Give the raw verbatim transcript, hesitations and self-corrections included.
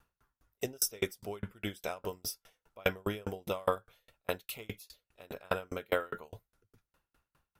In the States, Boyd produced albums by Maria Muldaur and Kate and Anna McGarrigle.